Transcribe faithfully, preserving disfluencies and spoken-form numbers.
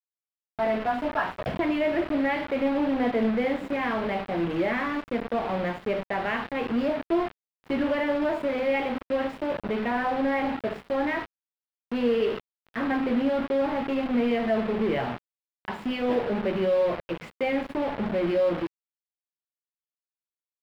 Para el paso a paso, a nivel regional tenemos una tendencia a una estabilidad, ¿cierto? A una cierta baja, y esto, sin lugar a dudas, se debe al esfuerzo de cada una de las personas que han mantenido todas aquellas medidas de autocuidado. Ha sido un periodo extenso, un periodo